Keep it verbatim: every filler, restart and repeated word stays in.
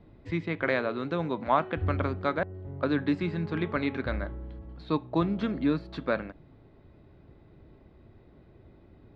டிசீஸே கிடையாது. அது வந்து அவங்க மார்க்கெட் பண்ணுறதுக்காக அது டிசீஸ்ன்னு சொல்லி பண்ணிகிட்ருக்காங்க. ஸோ கொஞ்சம் யோசிச்சு பாருங்கள்.